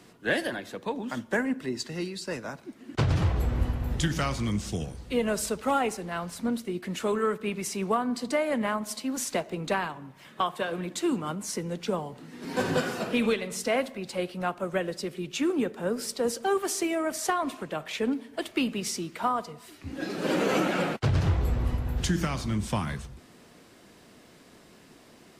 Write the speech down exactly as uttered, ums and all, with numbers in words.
There, then, I suppose. I'm very pleased to hear you say that. two thousand four. In a surprise announcement, the controller of B B C One today announced he was stepping down after only two months in the job. He will instead be taking up a relatively junior post as overseer of sound production at B B C Cardiff. two thousand five.